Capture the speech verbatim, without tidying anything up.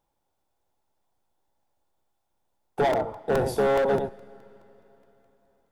Claro, eso es